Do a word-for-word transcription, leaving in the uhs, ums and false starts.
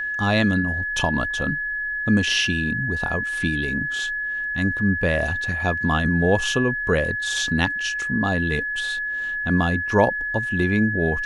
I am an automaton, a machine without feelings, and can bear to have my morsel of bread snatched from my lips, and my drop of living water